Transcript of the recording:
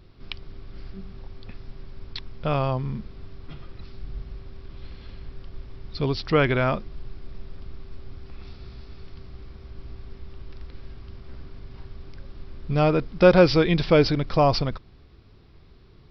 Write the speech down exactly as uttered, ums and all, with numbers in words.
Um, so let's drag it out. Now that that has an interface in a class and a